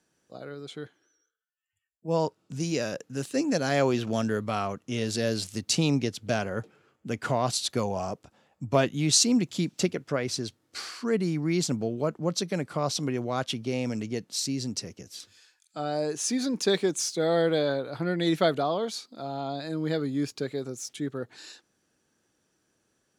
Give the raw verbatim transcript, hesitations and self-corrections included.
later this year? Well, the uh, the thing that I always wonder about is as the team gets better, the costs go up, but you seem to keep ticket prices pretty reasonable. What what's it going to cost somebody to watch a game and to get season tickets? Uh, season tickets start at one hundred eighty-five dollars, uh, and we have a youth ticket that's cheaper.